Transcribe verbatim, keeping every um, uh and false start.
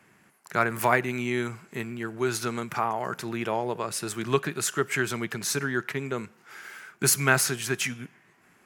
God, inviting you in your wisdom and power to lead all of us as we look at the scriptures and we consider your kingdom, this message that you